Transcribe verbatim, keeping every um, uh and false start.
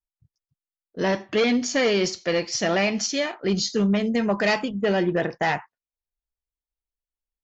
La premsa és, per excel·lència, l'instrument democràtic de la llibertat.